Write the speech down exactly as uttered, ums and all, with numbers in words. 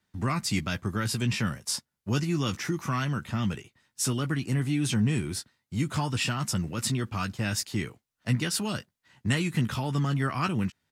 Brought to you by Progressive Insurance. Whether you love true crime or comedy, celebrity interviews or news, you call the shots on what's in your podcast queue. And guess what? Now you can call them on your auto insurance.